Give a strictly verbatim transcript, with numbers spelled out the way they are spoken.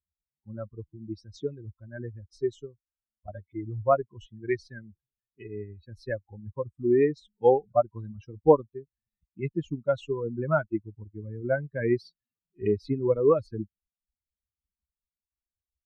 con la profundización de los canales de acceso para que los barcos ingresen eh, ya sea con mejor fluidez o barcos de mayor porte. Y este es un caso emblemático porque Bahía Blanca es, eh, sin lugar a dudas, el